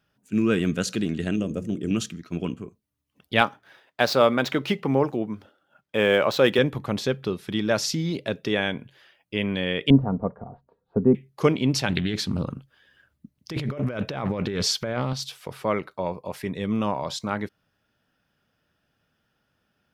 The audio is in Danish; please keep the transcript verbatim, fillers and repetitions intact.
finde ud af, jamen, hvad skal det egentlig handle om, hvad for nogle emner skal vi komme rundt på? Ja, altså man skal jo kigge på målgruppen, øh, og så igen på konceptet, fordi lad os sige, at det er en, en uh, intern podcast, så det er kun internt i virksomheden. Det kan godt være der, hvor det er sværest for folk at, at finde emner og snakke